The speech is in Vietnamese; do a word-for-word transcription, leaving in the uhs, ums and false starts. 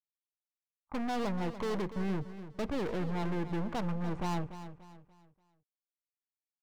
Hôm nay là ngày cô được nghỉ, có thể ở nhà lười biếng cả một ngày dài.